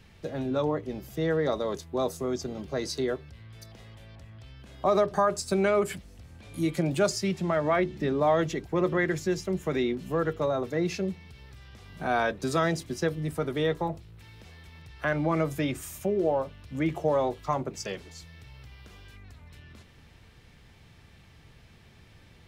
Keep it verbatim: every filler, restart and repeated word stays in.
and lower in theory, although it's well frozen in place here. Other parts to note, you can just see to my right the large equilibrator system for the vertical elevation, uh, designed specifically for the vehicle, and one of the four recoil compensators.